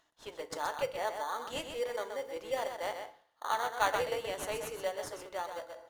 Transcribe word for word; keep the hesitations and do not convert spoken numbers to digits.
இந்த ஜாக்கெட்டை வாங்கியே தீரணும்னு வெறியா இருந்த. ஆனா கடையில என் சைஸ் இல்லைன்னு சொல்லிட்டாங்க.